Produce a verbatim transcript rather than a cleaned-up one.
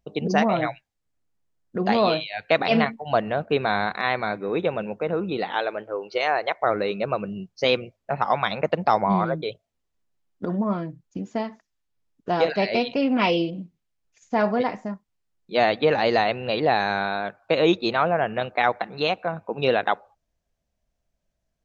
có chính Đúng xác hay rồi, không. đúng Tại vì rồi. à, cái bản năng Em của mình đó, khi mà ai mà gửi cho mình một cái thứ gì lạ là mình thường sẽ là nhấp vào liền để mà mình xem, nó thỏa mãn cái tính tò mò đó ừ, chị. đúng rồi, chính xác. Với Là cái cái lại cái này sao với lại sao? dạ, với lại là em nghĩ là cái ý chị nói đó là nâng cao cảnh giác á, cũng như là đọc